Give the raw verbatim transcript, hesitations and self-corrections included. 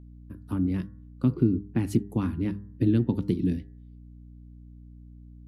ตอนนี้ก็คือแปดสิบกว่าเนี่ยเป็นเรื่องปกติเลย